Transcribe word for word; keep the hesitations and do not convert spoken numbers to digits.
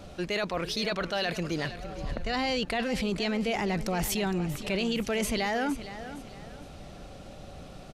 Soltera por gira por toda la Argentina. ¿Te vas a dedicar definitivamente a la actuación? ¿Querés ir por ese lado?